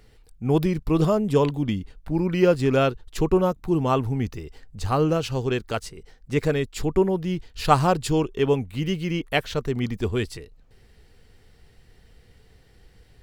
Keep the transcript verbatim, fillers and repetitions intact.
নদীর প্রধান জলগুলি পুরুলিয়া জেলার ছোটনাগপুর মালভূমিতে, ঝালদা শহরের কাছে, যেখানে ছোট নদী সাহারঝোর এবং গিরিগিরি একসাথে মিলিত হয়েছে।